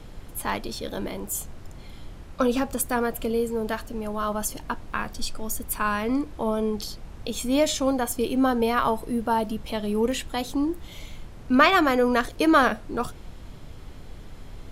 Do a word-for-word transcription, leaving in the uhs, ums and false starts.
zeitliche Remenz. Und ich habe das damals gelesen und dachte mir, wow, was für abartig große Zahlen. Und ich sehe schon, dass wir immer mehr auch über die Periode sprechen. Meiner Meinung nach immer noch